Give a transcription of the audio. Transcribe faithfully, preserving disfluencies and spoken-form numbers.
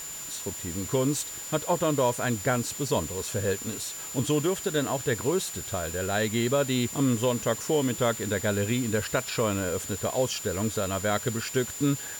disruptiven Kunst hat Otterndorf ein ganz besonderes Verhältnis. Und so dürfte denn auch der größte Teil der Leihgeber die am Sonntagvormittag in der Galerie in der Stadtscheune eröffnete Ausstellung seiner Werke bestückten,